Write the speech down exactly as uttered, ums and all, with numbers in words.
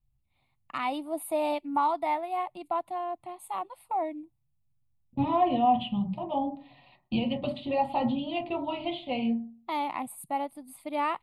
Aí você molda ela e, a- e bota pra assar no forno. Ai, ótimo, tá bom. E aí depois que tiver assadinha é que eu vou e recheio. É, aí você espera tudo esfriar.